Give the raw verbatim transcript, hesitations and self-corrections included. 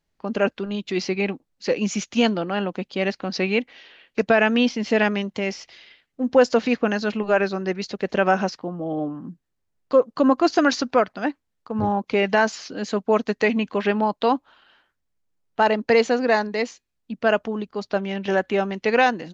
encontrar tu nicho y seguir, o sea, insistiendo, ¿no? En lo que quieres conseguir, que para mí, sinceramente, es un puesto fijo en esos lugares donde he visto que trabajas como, co- como customer support, ¿no? ¿Eh? Como que das eh, soporte técnico remoto para empresas grandes y para públicos también relativamente grandes.